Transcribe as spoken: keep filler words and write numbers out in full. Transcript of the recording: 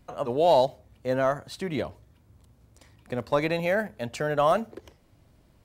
of the wall in our studio. I'm going to plug it in here and turn it on.